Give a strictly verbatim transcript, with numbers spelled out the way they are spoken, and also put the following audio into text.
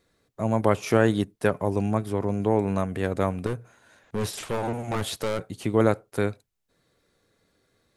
Ama Batshuayi gitti. Alınmak zorunda olunan bir adamdı. Ve son maçta iki gol attı.